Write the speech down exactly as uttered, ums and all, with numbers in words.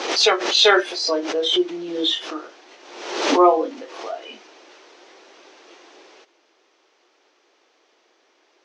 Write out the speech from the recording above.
surface, surface like this you can use for rolling the clay.